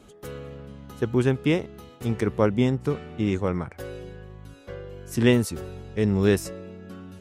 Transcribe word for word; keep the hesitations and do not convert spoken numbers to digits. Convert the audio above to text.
Se puso en pie, increpó al viento y dijo al mar: silencio, enmudece.